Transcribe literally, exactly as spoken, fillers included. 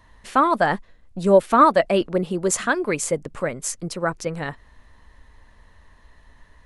"Father, your father ate when he was hungry," said the prince, interrupting her.